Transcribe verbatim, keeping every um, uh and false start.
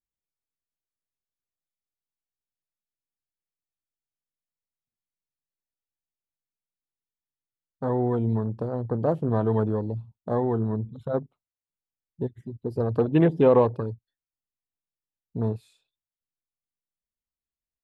أول منتخب، كنت عارف المعلومة دي والله. أول منتخب يكسب كأس العالم. طب اديني اختيارات طيب. ماشي.